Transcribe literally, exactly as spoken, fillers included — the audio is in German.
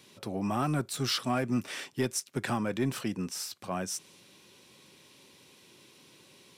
Romane zu schreiben. Jetzt bekam er den Friedenspreis.